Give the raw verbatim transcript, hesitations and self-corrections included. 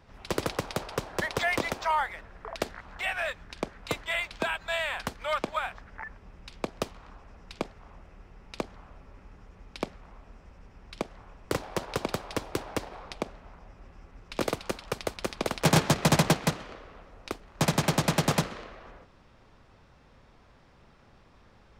You're changing target. Get in. Engage that man. Northwest.